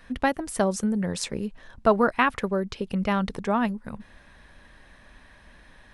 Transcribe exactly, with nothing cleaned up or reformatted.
by themselves in the nursery, but were afterward taken down to the drawing room.